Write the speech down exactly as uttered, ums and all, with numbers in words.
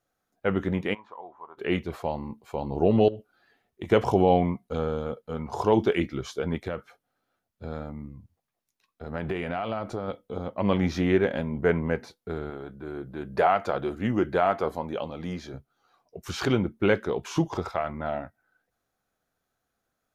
heb ik het niet eens over het eten van, van rommel. Ik heb gewoon uh, een grote eetlust. En ik heb um, mijn D N A laten uh, analyseren en ben met uh, de, de data, de ruwe data van die analyse, op verschillende plekken op zoek gegaan naar